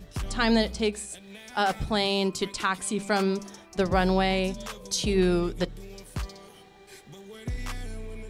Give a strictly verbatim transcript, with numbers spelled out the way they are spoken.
time that it takes a plane to taxi from the runway to the